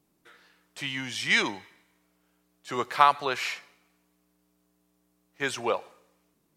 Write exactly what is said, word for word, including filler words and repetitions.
to use you to accomplish his will.